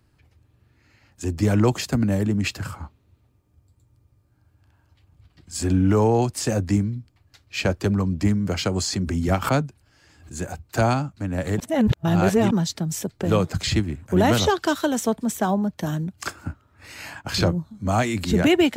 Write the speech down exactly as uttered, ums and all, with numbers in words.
זה דיאלוג שאתה מנהל עם אשתך. זה לא צעדים שאתם לומדים ועכשיו עושים ביחד, זה אתה מנהל... כן, זה מה שאתה מספר. לא, תקשיבי. אולי אפשר ככה לעשות מסע ומתן. עכשיו, מה הגיע? שביבי,